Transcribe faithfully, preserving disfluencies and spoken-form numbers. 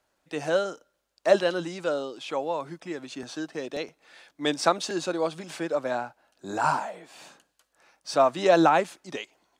Det havde alt andet lige været sjovere og hyggeligere, hvis I havde siddet her i dag. Men samtidig så er det jo også vildt fedt at være live. Så vi er live i dag.